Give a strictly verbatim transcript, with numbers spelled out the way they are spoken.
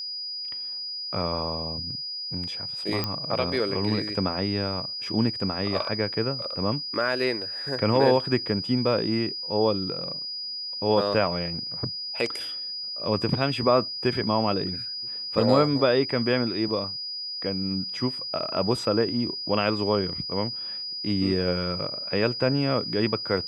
آه مش عارف ايه، اسمها، عربي آه ولا علوم انجليزي؟ اجتماعية، شؤون اجتماعية اه. حاجة كده، آه. تمام. ما علينا. كان هو ماله. واخد الكانتين بقى ايه، هو ال... هو اه. بتاعه يعني. حكر. او تفهمش بقى اتفق معاهم على ايه. فالمهم اه. بقى ايه كان بيعمل ايه بقى. كان تشوف ابص الاقي وانا عيل صغير، تمام. مم. إيه، آه، عيال تانية جايبة الكرتون